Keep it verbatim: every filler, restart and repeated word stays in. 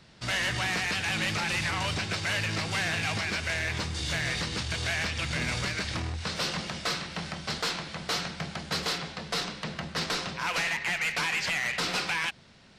Bird, well, everybody knows that the bird is a weirdo when a bird, bird, the bird's a weirdo when a... Ah, well, everybody's heard about